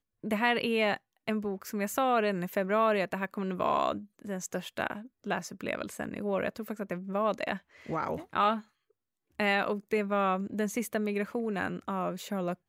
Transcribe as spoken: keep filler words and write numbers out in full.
det här är en bok som jag sa redan i februari att det här kommer att vara den största läsupplevelsen i år. Jag tror faktiskt att det var det. Wow. Ja. Och det var den sista migrationen av Sherlock